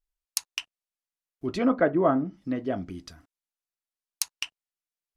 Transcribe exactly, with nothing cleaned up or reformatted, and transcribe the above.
Otieno Kajwang' ne Jambita.